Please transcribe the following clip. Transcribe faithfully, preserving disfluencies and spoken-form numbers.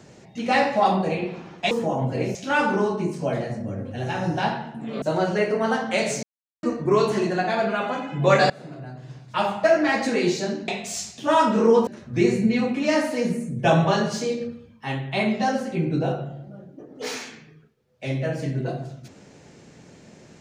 ती काय फॉर्म करेल फॉर्म करेल extra growth is called as burden. त्याला काय म्हणतात समजलंय तुम्हाला एक्स ग्रोथ झाली त्याला काय म्हणणार आपण burden. After maturation extra growth this nucleus is dumbbell shape and enters into the enters into the